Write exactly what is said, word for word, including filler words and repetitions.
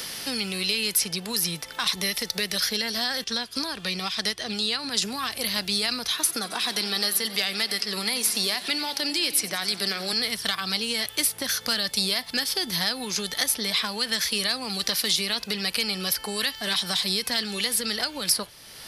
من ولاية سيدي بوزيد. أحداث تبادر خلالها إطلاق نار بين وحدات أمنية ومجموعة إرهابية متحصنة بأحد المنازل بعمادة الونيسية من معتمدية سيد علي بن عون إثر عملية استخباراتية مفادها وجود أسلحة وذخيرة ومتفجرات بالمكان المذكور. راح ضحيتها الملازم الأول سوق